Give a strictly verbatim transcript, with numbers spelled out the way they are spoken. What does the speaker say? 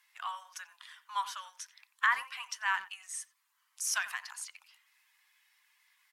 old and mottled. Adding paint to that is so fantastic.